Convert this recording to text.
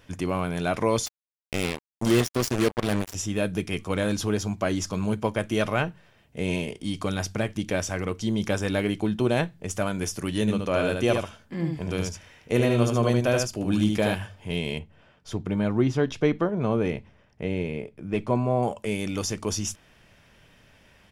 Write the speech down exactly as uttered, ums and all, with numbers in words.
cultivaban el arroz. Eh, y esto se dio por la necesidad de que Corea del Sur es un país con muy poca tierra eh, y con las prácticas agroquímicas de la agricultura estaban destruyendo toda, toda la, la tierra. tierra. Mm. Entonces, él en los noventas publica eh, su primer research paper, ¿no? De, eh, de cómo eh, los ecosistemas